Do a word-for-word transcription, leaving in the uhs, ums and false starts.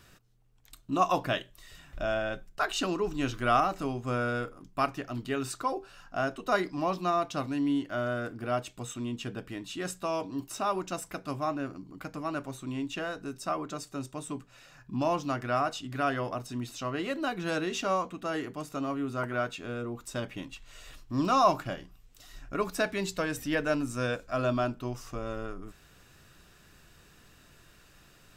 No okej. Okay. Tak się również gra tu w partię angielską. E, tutaj można czarnymi e, grać posunięcie D pięć. Jest to cały czas katowane, katowane posunięcie. Cały czas w ten sposób można grać i grają arcymistrzowie. Jednakże Rysio tutaj postanowił zagrać e, ruch C pięć. No okej. Okay. Ruch C pięć to jest jeden z elementów e,